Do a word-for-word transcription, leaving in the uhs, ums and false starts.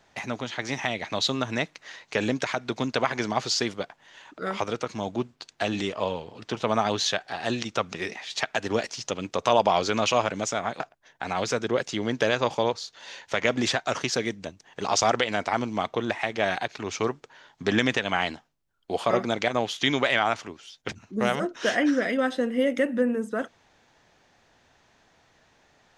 احنا ما كناش حاجزين حاجه، احنا وصلنا هناك. كلمت حد كنت بحجز معاه في الصيف بقى، اه. حضرتك موجود؟ قال لي اه. قلت له طب انا عاوز شقه. قال لي طب شقه دلوقتي؟ طب انت طلبه عاوزينها شهر مثلا؟ لا انا عاوزها دلوقتي يومين ثلاثه وخلاص. فجاب لي شقه رخيصه جدا. الاسعار بقينا نتعامل مع كل حاجه اكل وشرب بالليميت اللي معانا، اه، وخرجنا رجعنا مبسوطين وباقي معانا فلوس. فاهم؟ بالظبط، ايوه ايوه، عشان هي جت بالنسبه